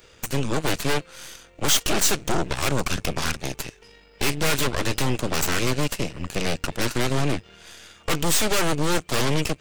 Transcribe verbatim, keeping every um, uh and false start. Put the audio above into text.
दिन हो गई थी, मुश्किल से दो बार वो घर के बाहर गए थे। एक बार जब अदिति उनको बाजार ले गई थी उनके लिए कपड़े खरीदवाने, और दूसरी बार वो कॉलोनी के